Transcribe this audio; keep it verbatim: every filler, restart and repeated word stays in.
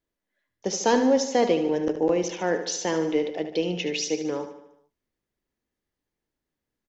The sun was setting when the boy's heart sounded a danger signal.